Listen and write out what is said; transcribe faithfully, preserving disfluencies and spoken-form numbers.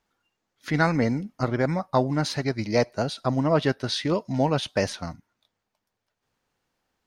Finalment, arribem a una sèrie d'illetes amb una vegetació molt espessa.